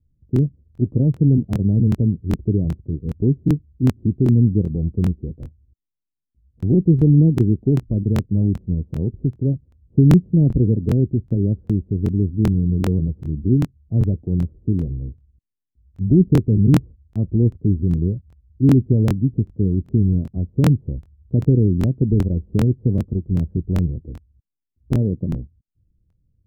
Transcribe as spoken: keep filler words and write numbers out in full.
украшенным орнаментом викторианской эпохи и титульным гербом комитета. Вот уже много веков подряд научное сообщество цинично опровергает устоявшиеся заблуждения миллионов людей о законах Вселенной. Будь это миф о плоской Земле или теологическое учение о Солнце, которое якобы вращается вокруг нашей планеты. Поэтому